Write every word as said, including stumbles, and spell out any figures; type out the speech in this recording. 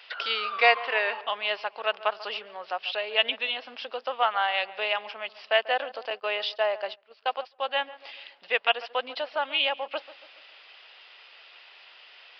Getry, o mnie jest akurat bardzo zimno zawsze. Ja nigdy nie jestem przygotowana, jakby ja muszę mieć sweter, do tego jeszcze jakaś bluzka pod spodem, dwie pary spodni czasami, ja po prostu